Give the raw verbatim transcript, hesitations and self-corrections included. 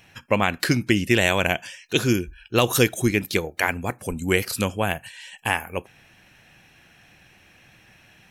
ประมาณครึ่งปีที่แล้วนะฮะก็คือเราเคยคุยกันเกี่ยวกับการวัดผล ยู เอ็กซ์ เนาะว่าอ่าเรา